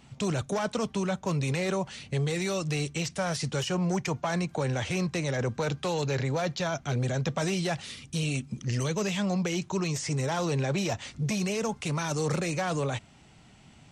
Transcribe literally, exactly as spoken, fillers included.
Tula, cuatro tulas con dinero en medio de esta situación, mucho pánico en la gente en el aeropuerto de Riohacha, Almirante Padilla, y luego dejan un vehículo incinerado en la vía, dinero quemado, regado, la